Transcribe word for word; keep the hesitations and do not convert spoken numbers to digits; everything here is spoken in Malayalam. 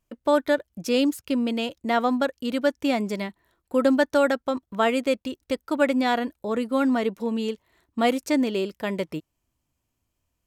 റിപ്പോർട്ടർ ജെയിംസ് കിമ്മിനെ നവംബർ ഇരുപത്തിഅഞ്ചിന് കുടുംബത്തോടൊപ്പം വഴിതെറ്റി തെക്കുപടിഞ്ഞാറൻ ഒറിഗോൺ മരുഭൂമിയിൽ മരിച്ച നിലയിൽ കണ്ടെത്തി.